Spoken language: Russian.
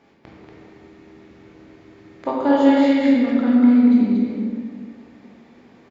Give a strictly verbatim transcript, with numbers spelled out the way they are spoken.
покажи фильмы комедии